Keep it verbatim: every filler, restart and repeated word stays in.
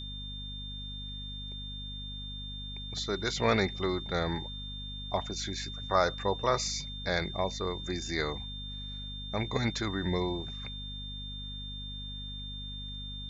So this one include um, Office three sixty-five Pro Plus and also Visio. I'm going to remove